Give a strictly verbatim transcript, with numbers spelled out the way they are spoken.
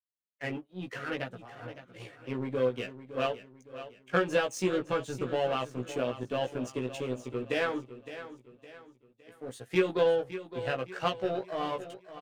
And you kind of got the vibe. Man, here we go again. Well, turns out Sieler punches the ball out from Chubb. The Dolphins get a chance to go down. They force a field goal. We have a couple of